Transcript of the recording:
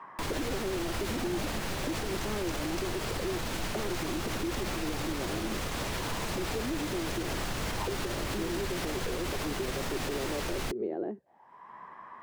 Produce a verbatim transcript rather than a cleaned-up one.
Mieleen.